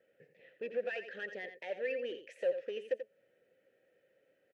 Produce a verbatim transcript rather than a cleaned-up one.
We provide content every week, so please support